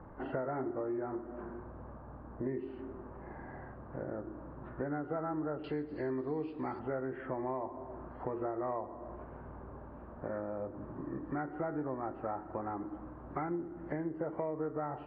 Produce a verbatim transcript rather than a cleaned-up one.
سرانتاییم نیست. به نظرم رسید امروز محضر شما فضلا مطلبی رو مطرح کنم. من انتخاب بحث